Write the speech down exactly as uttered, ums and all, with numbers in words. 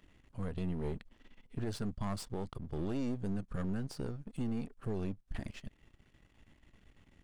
or at any rate, it is impossible to believe in the permanence of any early passion.